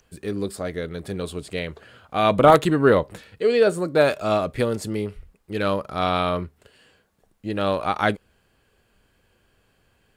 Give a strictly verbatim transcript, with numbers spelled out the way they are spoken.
it looks like a Nintendo Switch game. Uh, but I'll keep it real. It really doesn't look that uh, appealing to me. You know, um, you know, I. I